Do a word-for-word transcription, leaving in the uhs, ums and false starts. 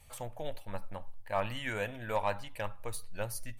sont contre maintenant, car l'I E N leur a dit qu'un poste d'instituteur